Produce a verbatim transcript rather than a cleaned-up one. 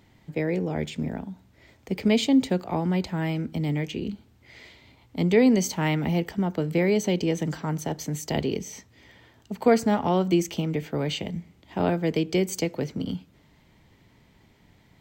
a very large mural. The commission took all my time and energy. And during this time, I had come up with various ideas and concepts and studies. Of course, not all of these came to fruition. However, they did stick with me.